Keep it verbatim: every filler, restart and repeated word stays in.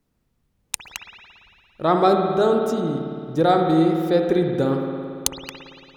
Ramadan ti jiran be fêt ridan.